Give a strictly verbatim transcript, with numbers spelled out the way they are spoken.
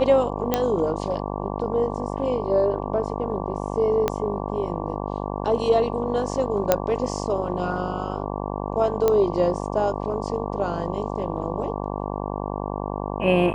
Pero una duda, o sea, tú me dices que ella básicamente se desentiende. ¿Hay alguna segunda persona cuando ella está concentrada en el tema web? Eh,